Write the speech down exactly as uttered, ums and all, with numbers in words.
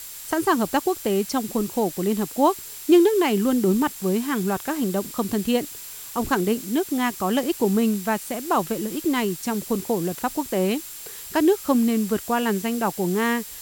sẵn sàng hợp tác quốc tế trong khuôn khổ của Liên Hợp Quốc, nhưng nước này luôn đối mặt với hàng loạt các hành động không thân thiện. Ông khẳng định nước Nga có lợi ích của mình và sẽ bảo vệ lợi ích này trong khuôn khổ luật pháp quốc tế. Các nước không nên vượt qua làn ranh đỏ của Nga